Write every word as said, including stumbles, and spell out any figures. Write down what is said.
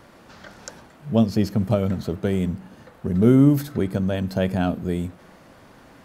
Once these components have been removed, we can then take out the